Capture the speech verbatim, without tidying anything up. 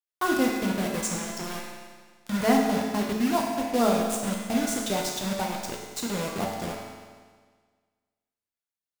I don't think it is an idea, and therefore I would not for worlds make any suggestion about it to Lord Lufton.